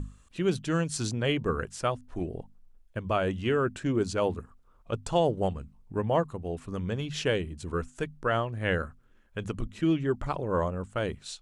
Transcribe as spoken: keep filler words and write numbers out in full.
She was Durance's neighbor at South Pool, and by a year or two his elder, a tall woman, remarkable for the many shades of her thick brown hair and the peculiar pallor on her face.